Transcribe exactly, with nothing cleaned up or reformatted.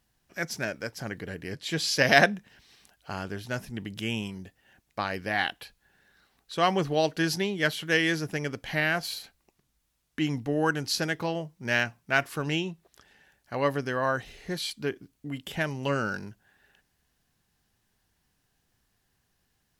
that's not that's not a good idea. It's just sad. Uh, there's nothing to be gained by that. So I'm with Walt Disney. Yesterday is a thing of the past. Being bored and cynical, nah, not for me. However, there are his that we can learn